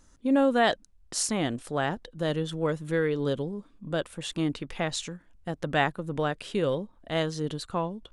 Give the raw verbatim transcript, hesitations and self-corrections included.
You know that sand flat that is worth very little but for scanty pasture at the back of the Black Hill, as it is called?